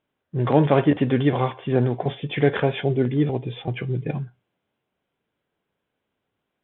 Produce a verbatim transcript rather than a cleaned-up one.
Une grande variété de livres artisanaux constitue la création de livres de ceinture modernes.